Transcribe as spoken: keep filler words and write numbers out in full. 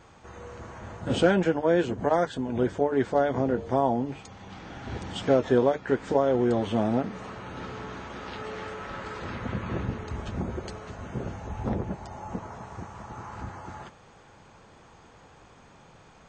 This engine weighs approximately forty-five hundred pounds. It's got the electric flywheels on it.